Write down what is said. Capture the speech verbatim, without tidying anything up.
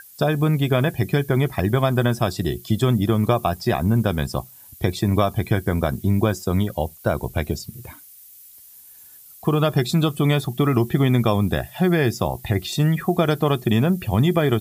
짧은 기간에 백혈병이 발병한다는 사실이 기존 이론과 맞지 않는다면서 백신과 백혈병 간 인과성이 없다고 밝혔습니다. 코로나 백신 접종의 속도를 높이고 있는 가운데 해외에서 백신 효과를 떨어뜨리는 변이 바이러스